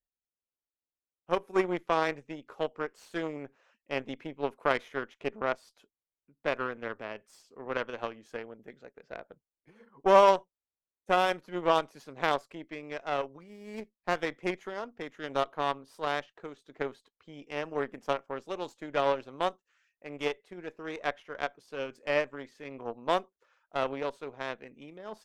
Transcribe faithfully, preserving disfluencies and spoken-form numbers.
Hopefully we find the culprit soon, and the people of Christchurch can rest better in their beds, or whatever the hell you say when things like this happen. Well, time to move on to some housekeeping. Uh, we have a Patreon, patreon.com slash coast to coast PM, where you can sign up for as little as two dollars a month and get two to three extra episodes every single month. Uh, we also have an email,